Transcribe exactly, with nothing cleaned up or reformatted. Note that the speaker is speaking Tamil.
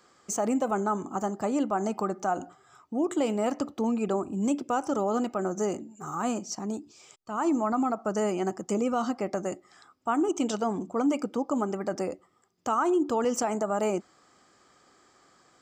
சரிந்த வண்ணம் அதன் கையில் பண்ணை கொடுத்தாள். வீட்டில் இந்நேரத்துக்கு தூங்கிடும், இன்னைக்கு பார்த்து ரோதனை பண்ணுவது நாய் சனி. தாய் மொணமணப்பது எனக்கு தெளிவாக கேட்டது. பண்ணை தின்றதும் குழந்தைக்கு தூக்கம் வந்துவிட்டது. தாயின் தோளில் சாய்ந்தவரே